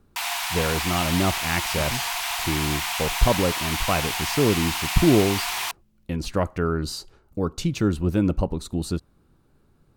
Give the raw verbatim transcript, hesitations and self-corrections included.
there is not enough access to both public and private facilities for pools, instructors, or teachers within the public school system.